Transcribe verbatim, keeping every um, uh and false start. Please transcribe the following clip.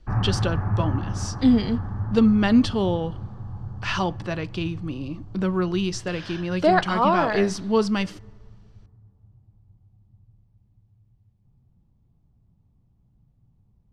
just a bonus. Mm-hmm. The mental help that it gave me, the release that it gave me, like there you were talking are. about, is was my f-